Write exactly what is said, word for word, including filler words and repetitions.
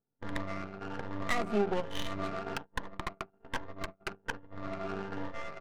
As you wish.